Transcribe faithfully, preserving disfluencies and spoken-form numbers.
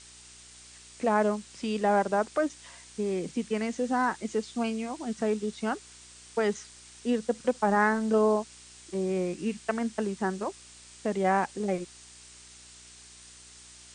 Claro, sí, la verdad, pues eh, si tienes esa, ese sueño, esa ilusión, pues irte preparando, eh, irte mentalizando, sería la